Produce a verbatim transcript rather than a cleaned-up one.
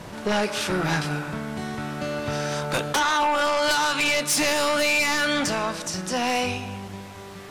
like forever, but I will love you till the end of today.